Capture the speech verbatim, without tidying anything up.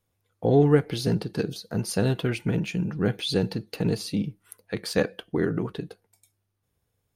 All representatives and senators mentioned represented Tennessee, except where noted.